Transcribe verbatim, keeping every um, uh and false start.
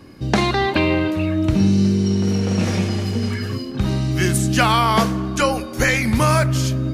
This job don't pay much,